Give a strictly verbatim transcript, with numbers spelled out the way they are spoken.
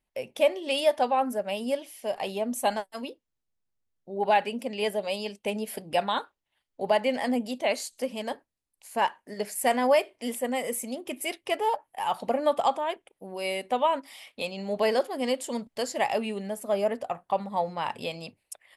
كان ليا طبعا زمايل في ايام ثانوي، وبعدين كان ليا زمايل تاني في الجامعة، وبعدين انا جيت عشت هنا. ففي سنوات لسنة سنين كتير كده اخبارنا اتقطعت. وطبعا يعني الموبايلات ما كانتش منتشرة قوي، والناس غيرت ارقامها وما يعني